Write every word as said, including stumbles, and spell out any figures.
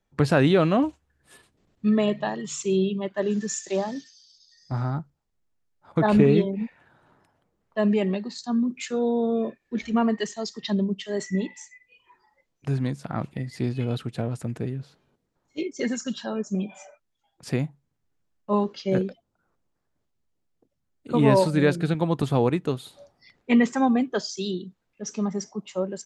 Pesadillo, ¿no? Metal, sí, metal industrial. Ajá. Ok. También, también me gusta mucho, últimamente he estado escuchando mucho de Smiths. The Smiths. Ah, ok. Sí, he llegado a escuchar bastante de ellos. Sí, sí has escuchado de Smiths. Sí. Ok, Eh, ¿Y como esos dirías que son como tus favoritos? en este momento sí, los que más escucho, los